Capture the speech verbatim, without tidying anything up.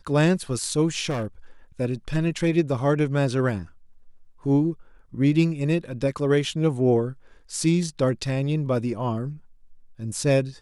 glance was so sharp that it penetrated the heart of Mazarin, who, reading in it a declaration of war, seized D'Artagnan by the arm, and said,